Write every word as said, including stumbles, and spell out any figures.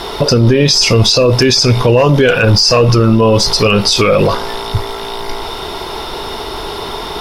south and east from southeastern Colombia and southernmost Venezuela.